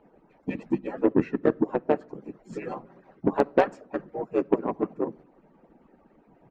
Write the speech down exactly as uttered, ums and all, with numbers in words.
یکدیگر را به شدت محبت کنید، زیرا محبت انواع گناهان را